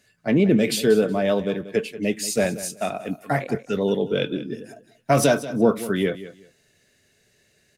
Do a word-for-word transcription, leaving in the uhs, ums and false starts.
I need to make sure that my elevator pitch makes sense uh, and practice it a little bit. How's that work for you?